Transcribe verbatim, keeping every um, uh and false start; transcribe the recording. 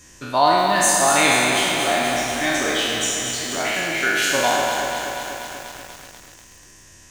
The voluminous body of ancient writings and translations into Russian Church Slavonic.